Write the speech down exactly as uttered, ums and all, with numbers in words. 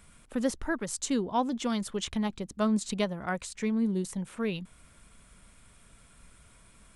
For this purpose, too, all the joints which connect its bones together are extremely loose and free.